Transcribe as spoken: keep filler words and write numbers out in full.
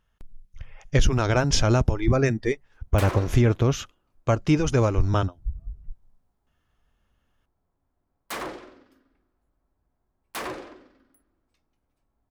Es una gran sala polivalente para conciertos, partidos de balonmano.